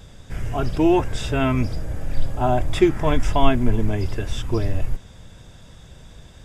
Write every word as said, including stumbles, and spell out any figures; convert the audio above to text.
I bought um, a two point five millimeter square